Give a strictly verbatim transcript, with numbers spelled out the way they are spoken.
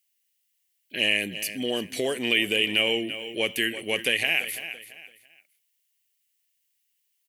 And more importantly, they know what they what they have.